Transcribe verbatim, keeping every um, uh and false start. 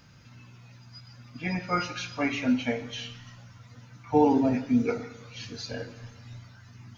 Jennifer's expression changed. "Pull my finger," she said.